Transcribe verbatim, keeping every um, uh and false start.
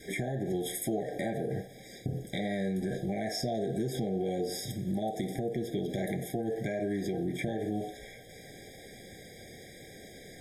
rechargeables forever. And when I saw that this one was multi-purpose, goes back and forth, batteries are rechargeable,